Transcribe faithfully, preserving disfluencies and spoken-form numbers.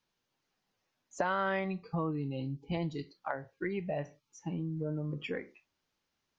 Sine, cosine, and tangent are three best trigonometric